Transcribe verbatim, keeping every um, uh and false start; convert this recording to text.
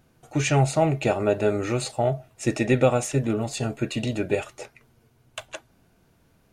Pour coucher ensemble, car madame Josserand s'était débarrassée de l'ancien petit lit de Berthe.